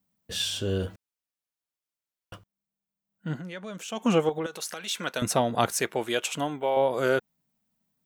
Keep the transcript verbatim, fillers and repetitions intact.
Wiesz, ja byłem w szoku, że w ogóle dostaliśmy tę całą akcję powietrzną, bo